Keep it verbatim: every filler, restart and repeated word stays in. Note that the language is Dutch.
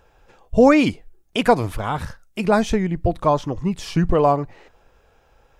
Hoi, ik had een vraag. Ik luister jullie podcast nog niet super lang